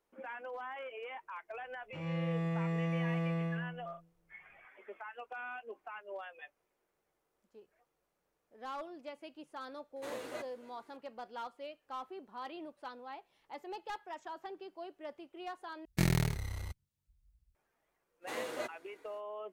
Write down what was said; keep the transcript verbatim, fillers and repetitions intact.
नुकसान हुआ है, ये आकलन अभी सामने नहीं आया कि कितना किसानों का नुकसान हुआ है। मैम जी राहुल, जैसे किसानों को इस मौसम के बदलाव से काफी भारी नुकसान हुआ है, ऐसे में क्या प्रशासन की कोई प्रतिक्रिया सामने? मैं अभी तो